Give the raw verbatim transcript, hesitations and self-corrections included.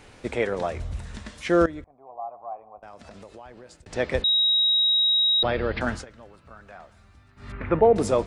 indicator light. Sure, you can do a lot of riding without them, but why risk the ticket? Light or a turn signal was burned out. If the bulb is okay,